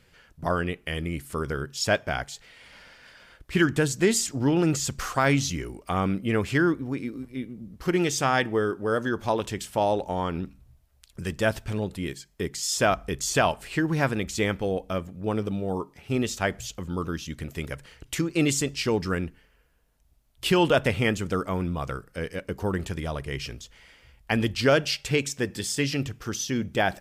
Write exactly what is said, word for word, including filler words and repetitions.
barring any further setbacks. Peter, does this ruling surprise you? Um, you know, here, we, putting aside where wherever your politics fall on the death penalty is itself, here we have an example of one of the more heinous types of murders you can think of. Two innocent children killed at the hands of their own mother, according to the allegations. And the judge takes the decision to pursue death